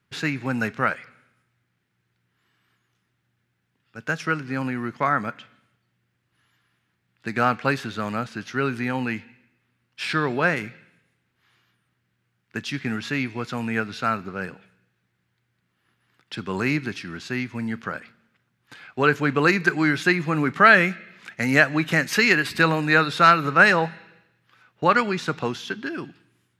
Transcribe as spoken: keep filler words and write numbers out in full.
receive when they pray. But that's really the only requirement that God places on us. It's really the only sure way that you can receive what's on the other side of the veil. To believe that you receive when you pray. Well, if we believe that we receive when we pray, and yet we can't see it, it's still on the other side of the veil, what are we supposed to do?